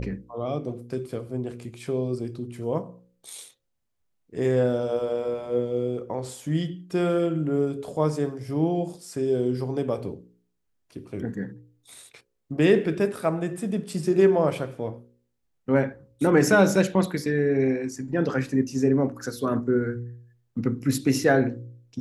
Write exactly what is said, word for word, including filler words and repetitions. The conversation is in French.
Ok. Voilà, donc peut-être faire venir quelque chose et tout, tu vois. Et euh, ensuite, le troisième jour, c'est euh, journée bateau qui est prévu. Ok. Mais peut-être ramener, tu sais, des petits éléments à chaque fois. Ouais. Non, mais ça, ça, je pense que c'est c'est bien de rajouter des petits éléments pour que ça soit un peu, un peu plus spécial.